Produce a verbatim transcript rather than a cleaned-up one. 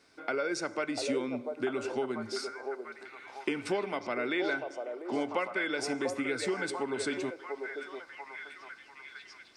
a la desaparición de los jóvenes. En forma paralela, como parte de las investigaciones por los hechos